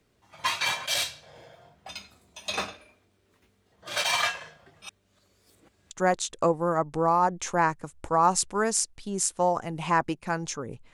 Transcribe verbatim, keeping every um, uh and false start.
Stretched over a broad tract of prosperous, peaceful, and happy country.